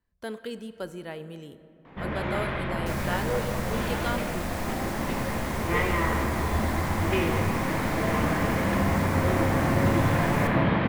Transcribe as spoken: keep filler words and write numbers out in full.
تنقیدی پذیرائی ملی اور بطور ہدایت کار ان کے کام کو